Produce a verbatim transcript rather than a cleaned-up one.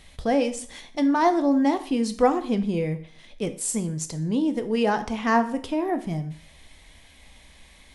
place, and my little nephews brought him here. It seems to me that we ought to have the care of him."